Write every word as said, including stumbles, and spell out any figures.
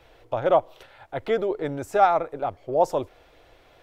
القاهرة أكدوا أن سعر القمح وصل